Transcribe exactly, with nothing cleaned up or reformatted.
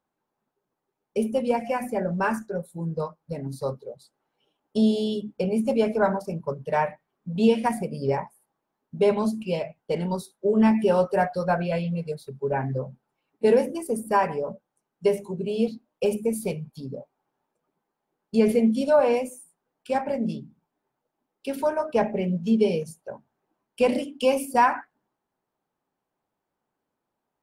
este viaje hacia lo más profundo de nosotros. Y en este viaje vamos a encontrar viejas heridas. Vemos que tenemos una que otra todavía ahí medio supurando, pero es necesario descubrir este sentido. Y el sentido es, ¿qué aprendí? ¿Qué fue lo que aprendí de esto? ¿Qué riqueza